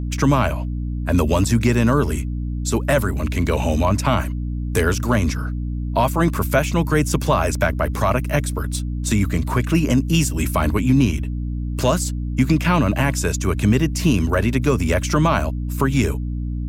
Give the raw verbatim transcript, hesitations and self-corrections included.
extra mile, and the ones who get in early so everyone can go home on time. There's Grainger, offering professional-grade supplies backed by product experts so you can quickly and easily find what you need. Plus, you can count on access to a committed team ready to go the extra mile for you.